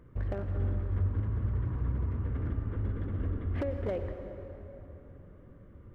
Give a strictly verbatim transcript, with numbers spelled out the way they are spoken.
Full flex.